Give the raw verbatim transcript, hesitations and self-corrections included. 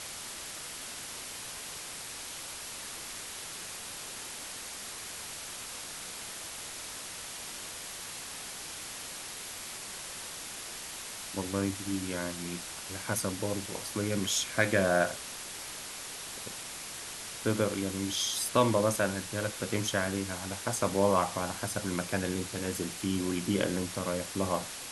والله دي يعني على حسب برضه، أصل هي مش حاجة تقدر يعني، مش اسطمبة مثلا هديها لك فتمشي عليها، على حسب وضعك وعلى حسب المكان اللي انت نازل فيه والبيئة اللي انت رايح لها.